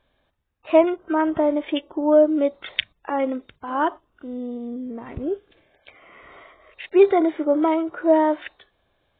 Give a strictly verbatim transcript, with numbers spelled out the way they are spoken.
Kennt man deine Figur mit einem Bart? Nein. Spielt deine Figur Minecraft?